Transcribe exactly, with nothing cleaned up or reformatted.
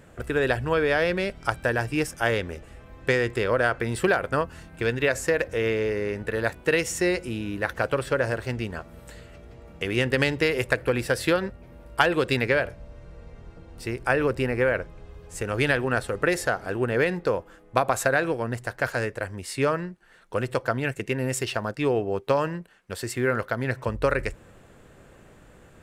a partir de las nueve a eme hasta las diez a eme. P D T, hora peninsular, ¿no? Que vendría a ser eh, entre las trece y las catorce horas de Argentina. Evidentemente, esta actualización algo tiene que ver. ¿Sí? Algo tiene que ver. ¿Se nos viene alguna sorpresa? ¿Algún evento? ¿Va a pasar algo con estas cajas de transmisión? Con estos camiones que tienen ese llamativo botón. No sé si vieron los camiones con torre que...